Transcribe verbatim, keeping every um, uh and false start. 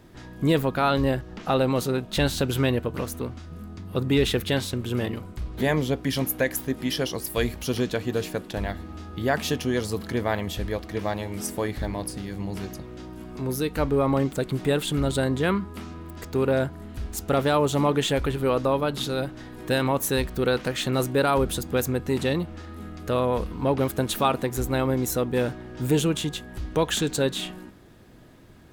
Nie wokalnie, ale może cięższe brzmienie po prostu. Odbije się w cięższym brzmieniu. Wiem, że pisząc teksty piszesz o swoich przeżyciach i doświadczeniach. Jak się czujesz z odkrywaniem siebie, odkrywaniem swoich emocji w muzyce? Muzyka była moim takim pierwszym narzędziem, które sprawiało, że mogę się jakoś wyładować, że te emocje, które tak się nazbierały przez powiedzmy tydzień, to mogłem w ten czwartek ze znajomymi sobie wyrzucić, pokrzyczeć